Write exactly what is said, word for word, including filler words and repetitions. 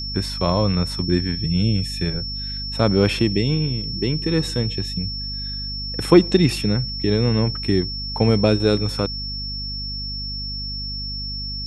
pessoal na sobrevivência, sabe? Eu achei bem, bem interessante, assim. Foi triste, né? Querendo ou não, porque como é baseado nos fatos